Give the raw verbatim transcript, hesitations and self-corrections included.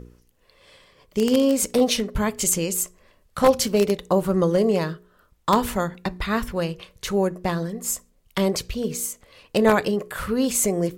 These ancient practices, cultivated over millennia, offer a pathway toward balance and peace in our increasingly